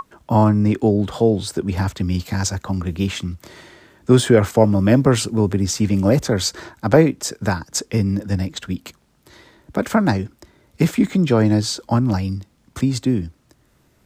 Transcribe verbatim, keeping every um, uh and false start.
on the old halls that we have to make as a congregation. Those who are formal members will be receiving letters about that in the next week. But for now, if you can join us online, please do.